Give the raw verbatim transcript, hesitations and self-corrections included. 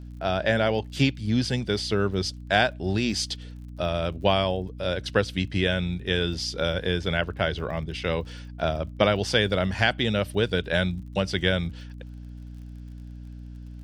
uh, and I will keep using this service at least uh, while uh, ExpressVPN is uh, is an advertiser on the show. Uh, but I will say that I'm happy enough with it, and once again,